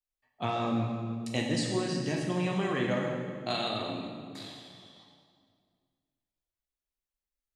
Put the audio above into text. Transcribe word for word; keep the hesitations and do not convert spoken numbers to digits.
Um, and this was definitely on my radar. Um